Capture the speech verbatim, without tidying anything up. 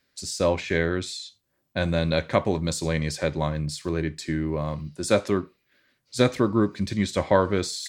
to sell shares, and then a couple of miscellaneous headlines related to um, the Zethro, Zethro Group continues to harvest